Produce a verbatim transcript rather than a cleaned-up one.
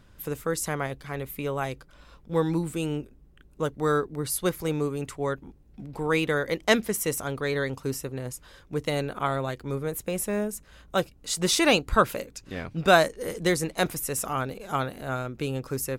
For the first time, I kind of feel like we're moving, like we're we're swiftly moving toward greater, an emphasis on greater inclusiveness within our like movement spaces. Like sh- the shit ain't perfect, yeah, but there's an emphasis on on um, being inclusive.